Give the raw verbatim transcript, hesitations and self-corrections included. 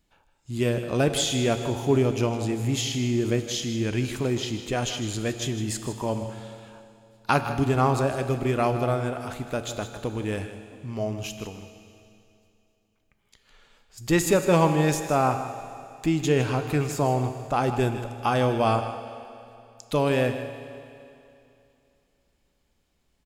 Je lepší ako Julio Jones, je vyšší, väčší, rýchlejší, ťažší, s väčším výskokom. Ak bude naozaj aj dobrý route runner a chytač, tak to bude monštrum. Z desiateho miesta T J Hawkinson, tight end Iowa. To je